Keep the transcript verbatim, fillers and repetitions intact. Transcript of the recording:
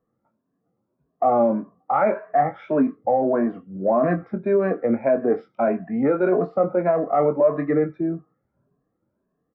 Um, I actually always wanted to do it and had this idea that it was something I, I would love to get into.